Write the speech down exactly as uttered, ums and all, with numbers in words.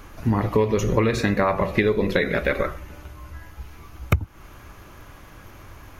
Marcó dos goles en cada partido contra Inglaterra.